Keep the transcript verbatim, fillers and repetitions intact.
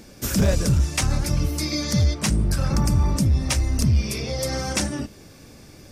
Feather.